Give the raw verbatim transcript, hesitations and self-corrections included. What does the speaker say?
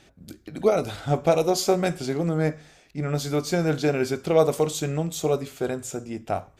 Guarda, paradossalmente, secondo me, in una situazione del genere si è trovata forse non solo la differenza di età,